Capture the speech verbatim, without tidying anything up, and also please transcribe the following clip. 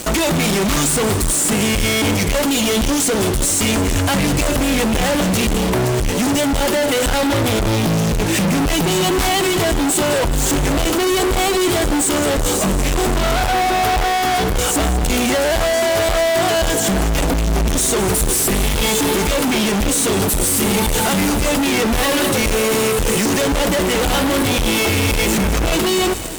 Give me your new song to sing. You give me your new song to sing. And you give me a melody. You the mother the harmony. You make me a baby dance so. You make me a baby dance so. Song to sing. You gave me a new song to sing. And you gave me a melody. You the mother the harmony. You make me a